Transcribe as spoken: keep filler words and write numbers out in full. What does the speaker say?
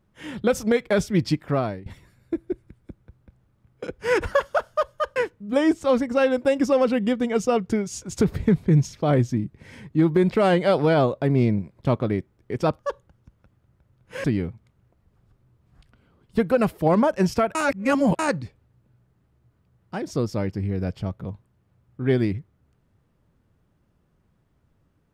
Let's make S V G cry. Blaze so excited. Thank you so much for gifting us up to to Pimpin Spicy. You've been trying. Oh well, I mean, chocolate. It's up to you. You're gonna format and start. I'm so sorry to hear that, Choco. Really.